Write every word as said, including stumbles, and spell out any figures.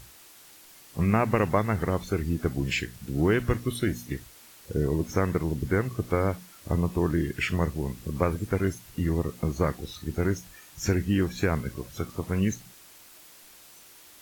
На барабанах грав Сергій Табунщик. Двоє перкусистів – Олександр Лебеденко та Анатолій Шмаргун. Бас-гітарист Ігор Закус. Гітарист Сергій Овсянников. Саксофоніст